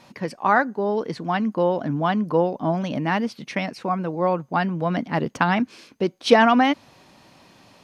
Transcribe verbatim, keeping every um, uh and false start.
because our goal is one goal and one goal only, and that is to transform the world one woman at a time. But gentlemen,